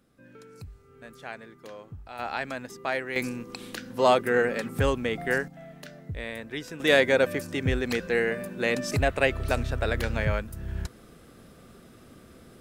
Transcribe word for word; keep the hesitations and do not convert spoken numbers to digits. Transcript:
ng channel ko. Uh, I'm an aspiring vlogger and filmmaker. And recently I got a fifty millimeter lens. Tinatry ko lang siya talaga ngayon.